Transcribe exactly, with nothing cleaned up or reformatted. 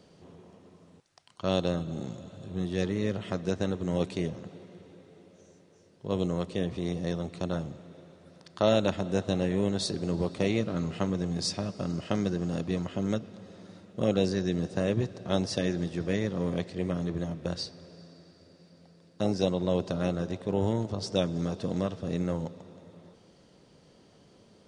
قال ابن جرير حدثنا ابن وكيع، وابن وكيع فيه أيضا كلام. قال حدثنا يونس بن بكير عن محمد بن إسحاق عن محمد بن أبي محمد مولى زيد بن ثابت عن سعيد بن جبير أو عكرمة عن ابن عباس. أنزل الله تعالى ذكره فاصدع بما تؤمر فإنه